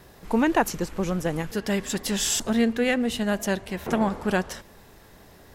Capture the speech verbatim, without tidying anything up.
dokumentacji do sporządzenia. Tutaj przecież orientujemy się na cerkiew, tą akurat